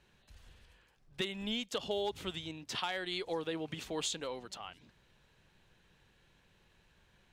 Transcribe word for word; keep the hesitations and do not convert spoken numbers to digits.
They need to hold for the entirety or they will be forced into overtime.